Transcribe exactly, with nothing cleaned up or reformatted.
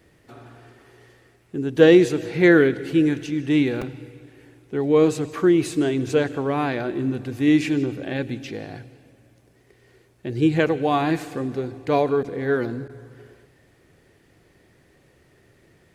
In the days of Herod, king of Judea, there was a priest named Zechariah in the division of Abijah. And he had a wife from the daughter of Aaron.